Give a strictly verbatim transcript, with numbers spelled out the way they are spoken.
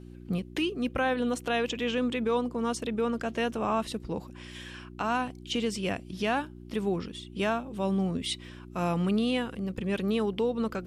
Не ты неправильно настраиваешь режим ребенка, у нас ребенок от этого, а все плохо. А через я. Я тревожусь, я волнуюсь. Мне, например, неудобно, как